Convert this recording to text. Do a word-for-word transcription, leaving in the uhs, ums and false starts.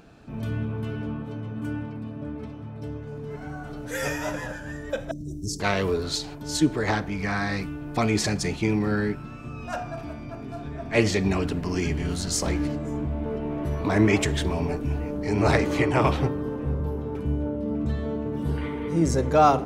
This guy was a super happy guy, funny sense of humor. I just didn't know what to believe. It was just like my Matrix moment in life, you know? He's a god.